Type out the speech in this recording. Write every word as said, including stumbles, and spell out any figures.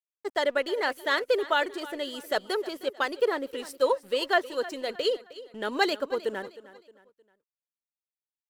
తరబడి నా శాంతిని పాడు చేసిన ఈ శబ్దం చేసే పనికిరాని ఫ్రిజ్తో వేగాల్సి వచ్చిందంటే నమ్మలేకపోతున్నాను.